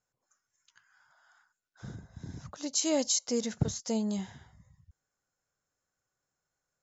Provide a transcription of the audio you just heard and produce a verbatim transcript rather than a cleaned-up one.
включи а четыре в пустыне